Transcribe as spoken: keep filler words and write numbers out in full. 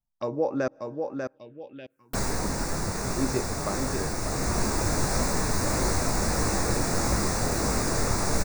At what level? At what level? At what level? Is it? Is it?